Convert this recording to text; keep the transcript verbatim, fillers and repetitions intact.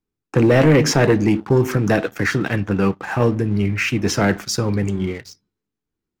The letter excitedly pulled from that official envelope held the news she desired for so many years.